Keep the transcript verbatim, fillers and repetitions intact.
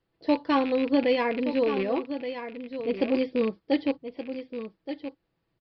Tok kalmanıza da yardımcı oluyor. Da yardımcı oluyor. Metabolizmanızı da çok metabolizmanızı da çok